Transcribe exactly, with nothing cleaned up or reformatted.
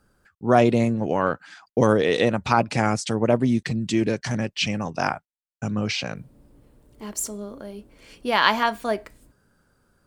writing or or in a podcast or whatever you can do to kind of channel that emotion. Absolutely. Yeah, I have like